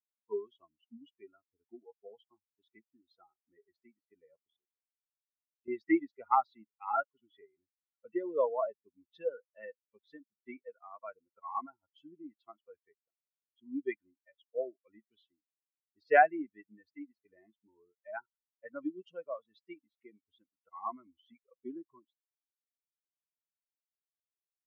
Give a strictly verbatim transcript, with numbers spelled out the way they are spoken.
både som skuespiller, pædagog og forsker beskæftiget sig med æstetiske læreprocesser. Det æstetiske har sit eget potentiale, og derudover er det dokumenteret, at for eksempel det at arbejde med drama har tydelige transfereffekter til udvikling af sprog og litteratur. Det særlige ved den æstetiske læringsmåde er, at når vi udtrykker os æstetisk gennem f.eks. drama, musik og billedkunst,